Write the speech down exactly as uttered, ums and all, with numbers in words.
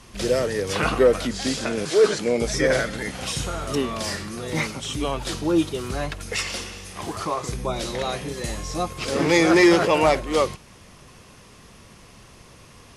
Get out of here, man. The girl keep beating me. What is going on? Yeah, oh, man. She on tweaking, man. I'm gonna call somebody to lock his ass up. Nigga, nigga come lock you up.